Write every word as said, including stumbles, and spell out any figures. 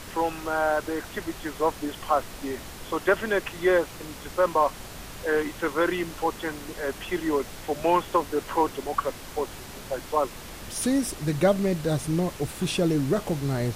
from uh, the activities of this past year. So definitely, yes, in December, uh, it's a very important uh, period for most of the pro-democracy forces inside Swaziland. Since the government does not officially recognize